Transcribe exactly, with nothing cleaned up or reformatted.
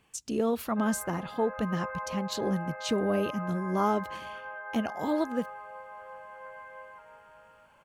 steal from us that hope and that potential and the joy and the love and all of the